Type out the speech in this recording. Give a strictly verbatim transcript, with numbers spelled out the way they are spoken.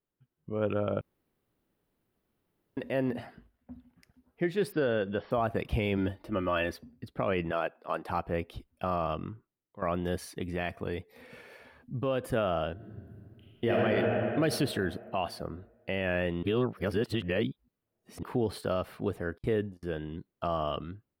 But uh, and here's just the the thought that came to my mind. It's it's probably not on topic um, or on this exactly, but uh, yeah, my my sister's awesome, and today, cool stuff with her kids and um,